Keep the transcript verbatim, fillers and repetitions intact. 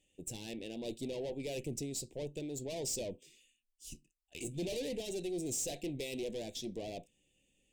the time, and I'm like, you know what, we got to continue to support them as well. So he, the Notre Dame Dons, I think, was the second band he ever actually brought up.